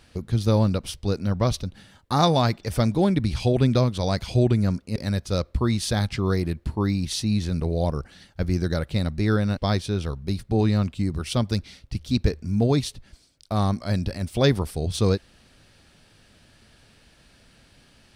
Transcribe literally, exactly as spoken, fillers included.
because they'll end up splitting or busting. I like, if I'm going to be holding dogs, I like holding them in, and it's a pre-saturated, pre-seasoned water. I've either got a can of beer in it, spices, or beef bouillon cube or something to keep it moist um, and, and flavorful. So it